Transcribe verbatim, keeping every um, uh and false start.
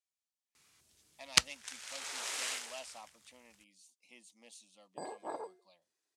And I think because he's getting less opportunities, his misses are becoming more glaring.